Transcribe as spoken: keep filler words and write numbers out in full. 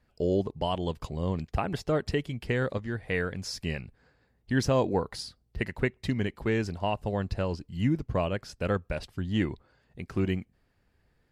old bottle of cologne. It's time to start taking care of your hair and skin. Here's how it works. Take a quick two-minute quiz, and Hawthorne tells you the products that are best for you, including